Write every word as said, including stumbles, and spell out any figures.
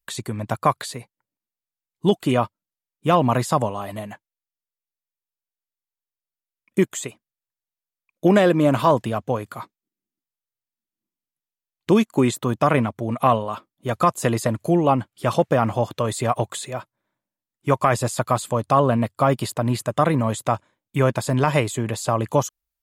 kaksikymmentäkaksi. Lukija Jalmari Savolainen. yksi. Unelmien haltijapoika. Tuikku istui tarinapuun alla ja katseli sen kullan ja hopean hohtoisia oksia. Jokaisessa kasvoi tallenne kaikista niistä tarinoista, joita sen läheisyydessä oli koskaan.